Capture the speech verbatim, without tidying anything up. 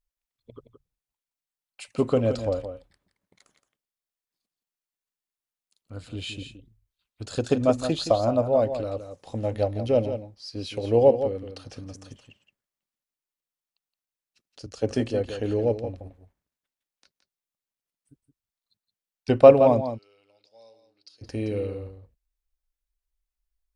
Tu peux connaître, ouais. Réfléchis. Le traité de Maastricht, ça n'a rien à voir avec la Première Guerre mondiale, hein. C'est sur l'Europe, euh, le traité de Maastricht. C'est le traité qui a créé l'Europe, en gros. T'es pas loin de l'endroit où le traité. euh,